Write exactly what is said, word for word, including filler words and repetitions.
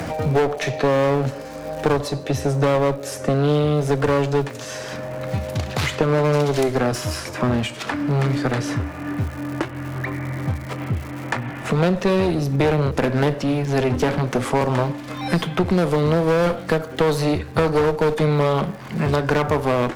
блокчета, процепи създават, стени заграждат. Ще мога много да играя с това нещо. Много ми хареса. В момента избирам предмети заради тяхната форма. Ето тук ме вълнува как този ъгъл, който има една грапава